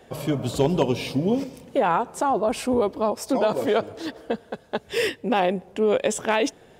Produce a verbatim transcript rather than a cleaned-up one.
Für besondere Schuhe? Ja, Zauberschuhe brauchst du Zauberschuhe. dafür. Nein, du, es reicht